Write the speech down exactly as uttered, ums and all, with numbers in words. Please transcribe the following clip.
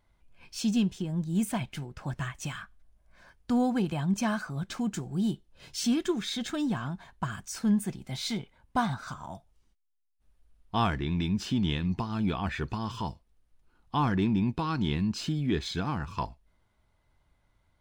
习近平一再嘱托大家，多为梁家河出主意，协助石春阳把村子里的事办好。二零零七年八月二十八号，二零零八年七月十二号。